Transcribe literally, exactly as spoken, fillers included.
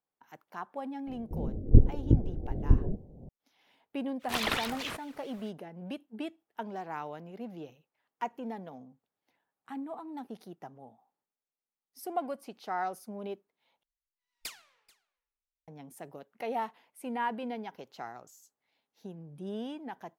at kapwa niyang lingkod ay hindi pala. Pinuntahan siya ng isang kaibigan, bit-bit ang larawan ni Riviere at tinanong, "Ano ang nakikita mo?" Sumagot si Charles ngunit kanyang sagot, kaya sinabi na niya kay Charles, "Hindi nakat